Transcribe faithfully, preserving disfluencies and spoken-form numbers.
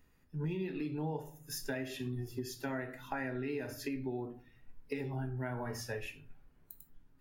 Immediately north of the station is the historic Hialeah Seaboard Airline Railway Station.